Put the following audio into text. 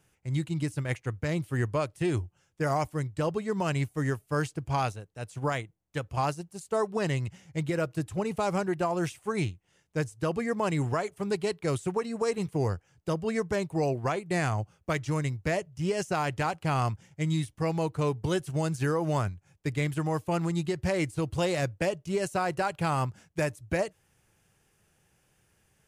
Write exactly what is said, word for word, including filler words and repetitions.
and you can get some extra bang for your buck, too. They're offering double your money for your first deposit. That's right. Deposit to start winning and get up to twenty-five hundred dollars free. That's double your money right from the get-go. So what are you waiting for? Double your bankroll right now by joining bet D S I dot com and use promo code blitz one oh one. The games are more fun when you get paid, so play at bet D S I dot com. That's bet.